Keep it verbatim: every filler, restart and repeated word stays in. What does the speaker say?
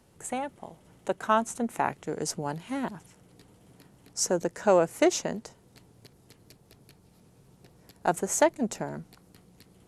Example, the constant factor is one half. So the coefficient of the second term